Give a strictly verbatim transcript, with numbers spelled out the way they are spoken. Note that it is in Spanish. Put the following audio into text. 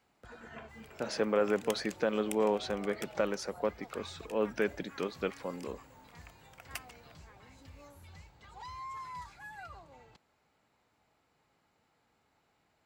Las hembras depositan los huevos en vegetales acuáticos o detritos del fondo.